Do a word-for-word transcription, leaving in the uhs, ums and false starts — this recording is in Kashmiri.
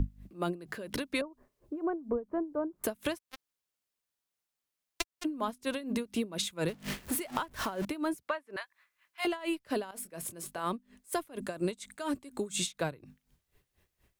منٛگنہٕ خٲطرٕ پیوٚو یِمن بٲژن دۄن ژفرس ماسٹرن دِیُت یہِ مشورٕ زِ اتھ حالتہِ منٛز پزِ نہٕ ہلایہ خلاس گژھنس تام سفر کرنٕچ کانٛہہ تہِ کوٗشش کرٕنۍ۔